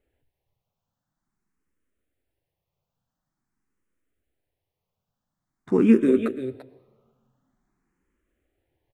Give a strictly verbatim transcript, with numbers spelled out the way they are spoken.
という